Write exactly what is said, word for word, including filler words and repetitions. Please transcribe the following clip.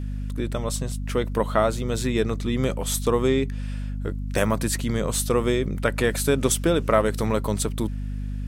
kdy tam vlastně člověk prochází mezi jednotlivými ostrovy, tematickými ostrovy. Tak jak jste dospěli právě k tomuhle konceptu?